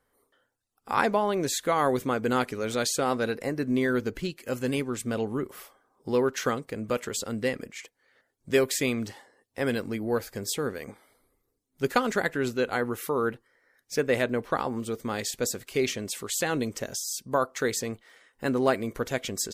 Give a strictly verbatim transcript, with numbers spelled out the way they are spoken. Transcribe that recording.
Eyeballing the scar with my binoculars, I saw that it ended near the peak of the neighbor's metal roof, lower trunk and buttress undamaged. The oak seemed eminently worth conserving. The contractors that I referred said they had no problems with my specifications for sounding tests, bark tracing, and the lightning protection system.